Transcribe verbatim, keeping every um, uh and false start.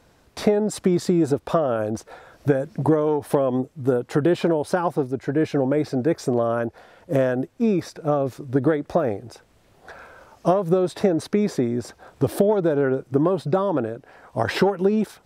ten species of pines that grow from the traditional, south of the traditional Mason-Dixon line and east of the Great Plains. Of those ten species, the four that are the most dominant are shortleaf,